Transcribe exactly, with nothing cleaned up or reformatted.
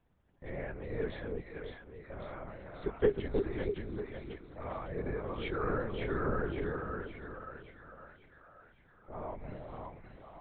And it is, sufficiently, uh, it is, sure, sure, sure, sure, um,